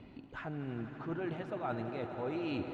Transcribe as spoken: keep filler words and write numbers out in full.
한 글을 해석하는 게 거의